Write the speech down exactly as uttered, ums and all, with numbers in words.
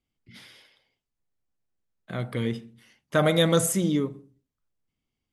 Ok. Também é macio.